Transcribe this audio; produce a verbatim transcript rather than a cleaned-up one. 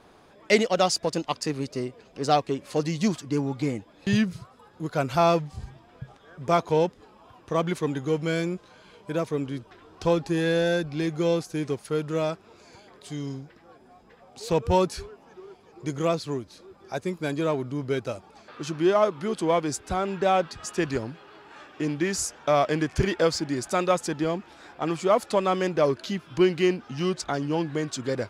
any other sporting activity, is that okay, for the youth, they will gain. If we can have backup, probably from the government, either from the third tier, Lagos, state or federal, to support the grassroots, I think Nigeria will do better. We should be able to have a standard stadium in this, uh, in the three F C D, standard stadium, and we should have tournament that will keep bringing youth and young men together.